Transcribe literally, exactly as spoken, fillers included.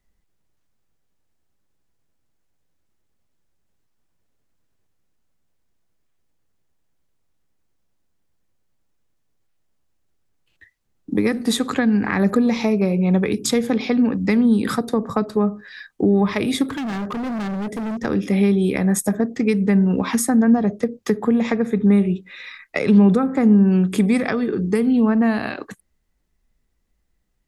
بجد شكرا على كل حاجة، يعني أنا بقيت شايفة الحلم قدامي خطوة بخطوة. وحقيقي شكرا على كل المعلومات اللي انت قلتها لي، أنا استفدت جدا وحاسة إن أنا رتبت كل حاجة في دماغي. الموضوع كان كبير قوي قدامي وأنا